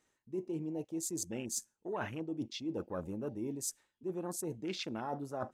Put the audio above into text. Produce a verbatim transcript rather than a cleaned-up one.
determina que esses bens, ou a renda obtida com a venda deles, deverão ser destinados a